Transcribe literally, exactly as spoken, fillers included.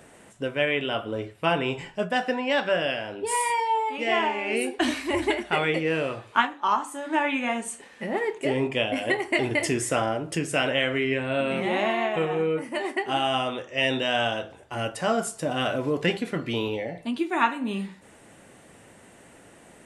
The very lovely, funny Bethany Evans. Yay! Yay! Guys. How are you? I'm awesome. How are you guys? Good, good. Doing good. In the Tucson, Tucson area. Yeah. Um, and uh, uh, tell us, to, uh, well, thank you for being here. Thank you for having me.